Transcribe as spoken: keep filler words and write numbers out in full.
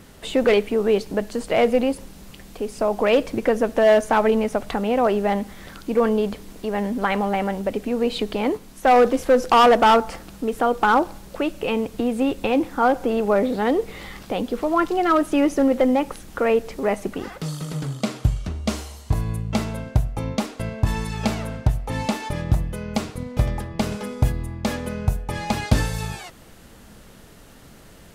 sugar if you wish, but just as it is, it tastes so great because of the souriness of tomato. Even you don't need even lime or lemon, but if you wish you can. So this was all about misal pav, quick and easy and healthy version. Thank you for watching, and I will see you soon with the next great recipe.